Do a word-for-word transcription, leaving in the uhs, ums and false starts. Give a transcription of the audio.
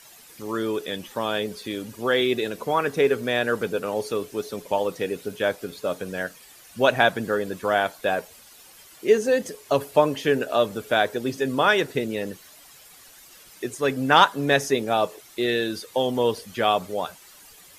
through and trying to grade in a quantitative manner, but then also with some qualitative, subjective stuff in there, what happened during the draft that isn't a function of the fact, at least in my opinion, it's like not messing up is almost job one.